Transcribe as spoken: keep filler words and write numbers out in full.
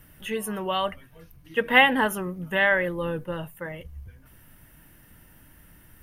countries in the world, Japan has a very low birth rate.